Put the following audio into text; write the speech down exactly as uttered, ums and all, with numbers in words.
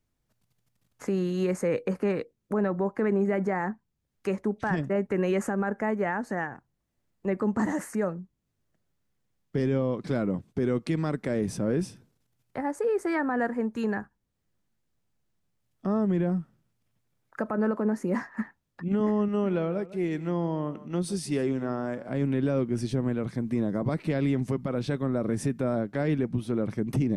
Sí, ese, es que, bueno, vos que venís de allá, que es tu patria, y tenéis esa marca allá, o sea, no hay comparación. Pero, claro, pero ¿qué marca es, sabes? Es así, se llama la Argentina. Ah, mira. Capaz no lo conocía. No, no, la verdad que no, no sé si hay una, hay un helado que se llame la Argentina. Capaz que alguien fue para allá con la receta de acá y le puso la Argentina.